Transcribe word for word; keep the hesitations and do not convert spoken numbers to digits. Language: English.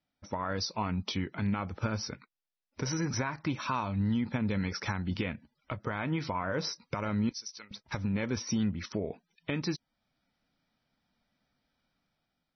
virus onto another person. This is exactly how new pandemics can begin. A brand new virus that our immune systems have never seen before enters